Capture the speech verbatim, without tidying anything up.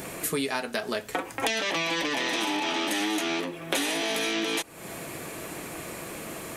before you added that lick.